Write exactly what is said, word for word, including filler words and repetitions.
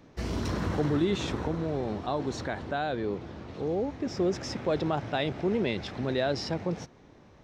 como lixo, como algo descartável, ou pessoas que se pode matar impunemente, como aliás já aconteceu.